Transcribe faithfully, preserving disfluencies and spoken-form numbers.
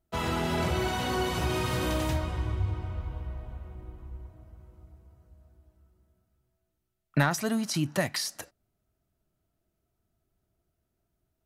Následující text